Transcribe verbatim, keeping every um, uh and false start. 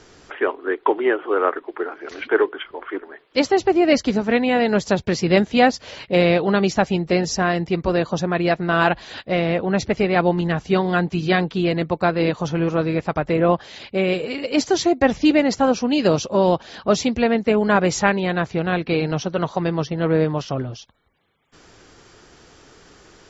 de comienzo de la recuperación. Espero que se confirme. Esta especie de esquizofrenia de nuestras presidencias, eh, una amistad intensa en tiempo de José María Aznar, eh, una especie de abominación anti-yanqui en época de José Luis Rodríguez Zapatero, eh, ¿esto se percibe en Estados Unidos o, o simplemente una besania nacional que nosotros nos comemos y nos bebemos solos?